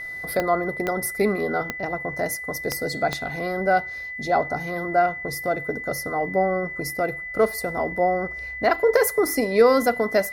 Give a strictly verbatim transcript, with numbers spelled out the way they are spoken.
um fenômeno que não discrimina. Ela acontece com as pessoas de baixa renda, de alta renda, com histórico educacional bom, com histórico profissional bom, né? Acontece com C E Os, acontece